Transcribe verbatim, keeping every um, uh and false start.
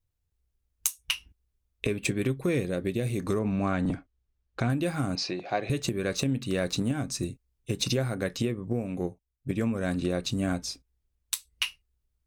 Ebicu birikwera biri ahaiguru omu mwanya, kandi ahansi hariho ekibira ky'emiti ya kinyaatsi ekiri ahagati y'ebibungo biri omu rangi ya kinyaatsi.